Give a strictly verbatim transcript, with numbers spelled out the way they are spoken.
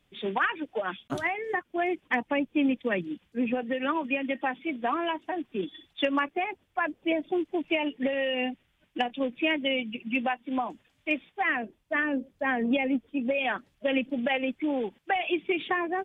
Sauvage, quoi. La couenne n'a pas été nettoyée. Le jour de l'an, on vient de passer dans la saleté. Ce matin, pas de personne pour faire le, l'entretien de, du, du bâtiment. C'est sale, sale, sale. Il y a les tibères dans les poubelles et tout. Ben, il s'échange.